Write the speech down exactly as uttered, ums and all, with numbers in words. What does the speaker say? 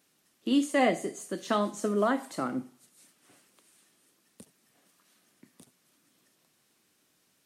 He says it's the chance of a lifetime.